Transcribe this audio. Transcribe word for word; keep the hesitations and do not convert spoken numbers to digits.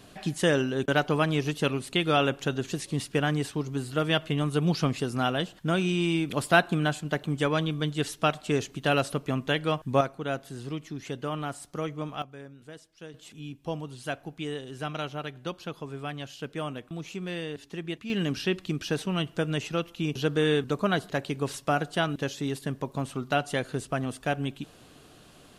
Taki cel, ratowanie życia ludzkiego, ale przede wszystkim wspieranie służby zdrowia, pieniądze muszą się znaleźć. No i ostatnim naszym takim działaniem będzie wsparcie Szpitala sto piątego, bo akurat zwrócił się do nas z prośbą, aby wesprzeć i pomóc w zakupie zamrażarek do przechowywania szczepionek. Musimy w trybie pilnym, szybkim przesunąć pewne środki, żeby dokonać takiego wsparcia. Też jestem po konsultacjach z panią skarbnik